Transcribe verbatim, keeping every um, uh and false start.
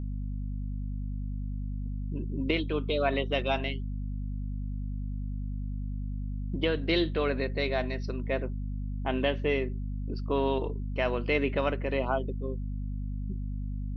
दिल टूटे वाले से गाने, जो दिल तोड़ देते गाने सुनकर, अंदर से उसको क्या बोलते हैं, रिकवर करे हार्ट को।